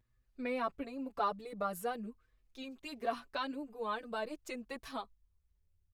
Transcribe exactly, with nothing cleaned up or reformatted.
ਮੈਂ ਆਪਣੇ ਮੁਕਾਬਲੇਬਾਜ਼ਾਂ ਨੂੰ ਕੀਮਤੀ ਗ੍ਰਾਹਕਾਂ ਨੂੰ ਗੁਆਉਣ ਬਾਰੇ ਚਿੰਤਤ ਹਾਂ।